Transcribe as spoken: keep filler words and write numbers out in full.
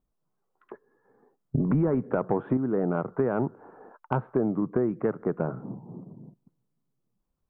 Bi aita posibleen artean hazten dute ikerketa.